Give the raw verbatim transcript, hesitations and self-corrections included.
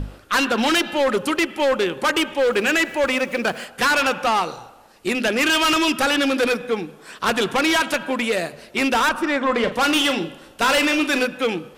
அந்த முனைப்போடு துடிப்போடு படிப்போடு நினைப்போடு இருக்கின்ற காரணத்தால் இந்த நிறுவனமும் தலை நிமிர்ந்து நிற்கும். அதில் பணியாற்றக்கூடிய இந்த ஆசிரியர்களுடைய பணியும் தலை நிமிர்ந்து நிற்கும்.